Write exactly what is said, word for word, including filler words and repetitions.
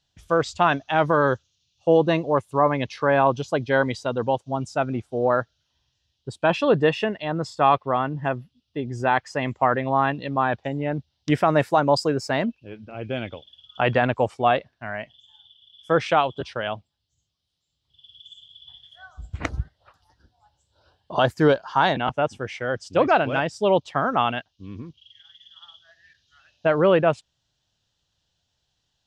first time ever holding or throwing a trail. Just like Jeremy said, they're both one seventy-four. The special edition and the stock run have the exact same parting line, in my opinion. You found they fly mostly the same? It, identical. Identical flight. All right. First shot with the trail. Oh, I threw it high enough, that's for sure. It's still nice got a flip. Nice little turn on it. Mm-hmm. That really does.